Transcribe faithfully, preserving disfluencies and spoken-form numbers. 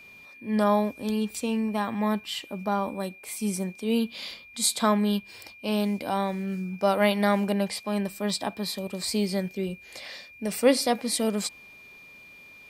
know anything that much about like season three, just tell me. And um but right now I'm gonna explain the first episode of season three. The first episode of